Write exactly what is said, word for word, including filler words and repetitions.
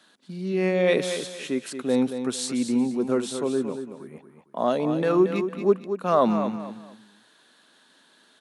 Yes, she exclaimed, proceeding with her soliloquy. I knowed it would come.